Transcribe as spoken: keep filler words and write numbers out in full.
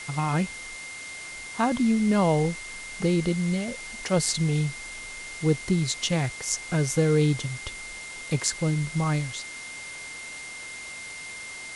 I? How do you know they didn't trust me with these checks as their agent? Exclaimed Myers.